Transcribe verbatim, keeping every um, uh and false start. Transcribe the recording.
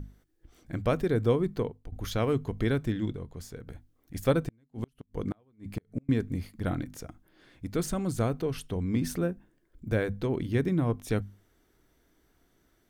Empati redovito pokušavaju kopirati ljude oko sebe i stvarati neku vrstu pod navodnike umjetnih granica. I to samo zato što misle da je to jedina opcija